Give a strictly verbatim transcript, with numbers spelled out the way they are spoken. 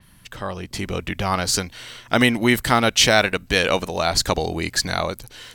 Carly Thibault Dudonis. And I mean, we've kind of chatted a bit over the last couple of weeks now.